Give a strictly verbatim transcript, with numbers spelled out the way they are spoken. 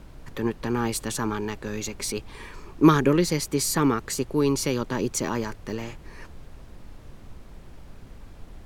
naista samannäköiseksi, mahdollisesti samaksi kuin se, jota itse ajattelee.